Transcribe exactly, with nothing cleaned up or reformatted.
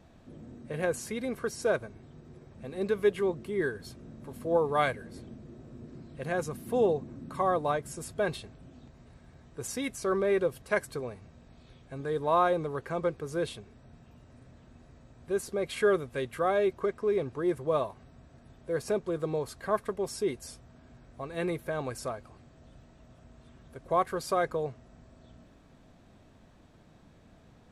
It has seating for seven and individual gears for four riders. It has a full car-like suspension. The seats are made of textiline and they lie in the recumbent position. This makes sure that they dry quickly and breathe well. They're simply the most comfortable seats on any family cycle. The Quattro Cycle